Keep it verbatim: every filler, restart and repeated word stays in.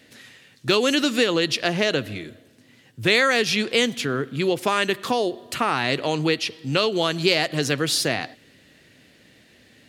Go into the village ahead of you. There as you enter, you will find a colt tied on which no one yet has ever sat.